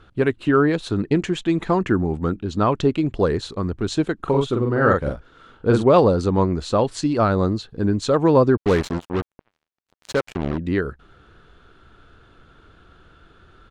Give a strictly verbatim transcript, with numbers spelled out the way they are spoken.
Yet a curious and interesting counter-movement is now taking place on the Pacific coast of America, as well as among the South Sea Islands and in several other places with exceptionally deer.